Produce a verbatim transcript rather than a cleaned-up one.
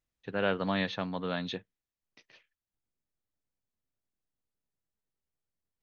Şeyler her zaman yaşanmalı bence.